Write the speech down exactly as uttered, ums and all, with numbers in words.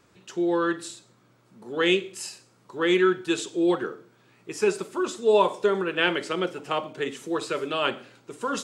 towards great, greater disorder. It says the first law of thermodynamics, I'm at the top of page four seventy-nine, the first